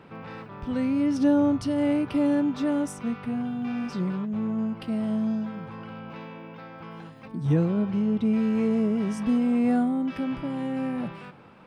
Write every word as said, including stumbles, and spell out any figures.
Please don't take him just because you can. Your beauty is beyond compare.